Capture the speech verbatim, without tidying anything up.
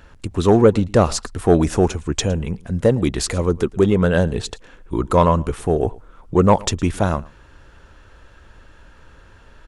It was already dusk before we thought of returning, and then we discovered that William and Ernest, who had gone on before, were not to be found.